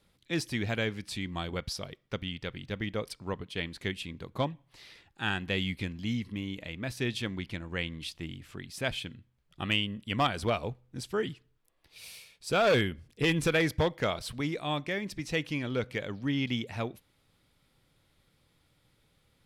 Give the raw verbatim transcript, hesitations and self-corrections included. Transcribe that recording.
is to head over to my website, w w w dot robert james coaching dot com, and there you can leave me a message and we can arrange the free session. I mean, you might as well. It's free. So, in today's podcast, we are going to be taking a look at a really helpful